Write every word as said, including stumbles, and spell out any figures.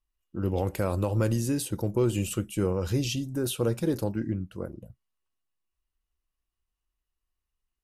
Le brancard normalisé se compose d'une structure rigide sur laquelle est tendue une toile.